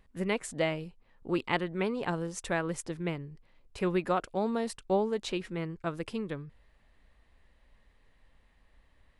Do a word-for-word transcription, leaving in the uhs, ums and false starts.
The next day, we added many others to our list of men, till we got almost all the chief men of the kingdom.